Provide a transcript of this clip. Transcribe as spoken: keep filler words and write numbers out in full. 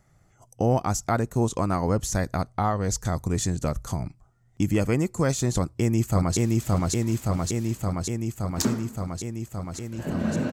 or as articles on our website at r s calculations dot com. If you have any questions on any pharmacy, any pharmacy, any pharmacy, any pharmacy, any pharmacy, any pharmacy, any pharmacy, any pharmacy,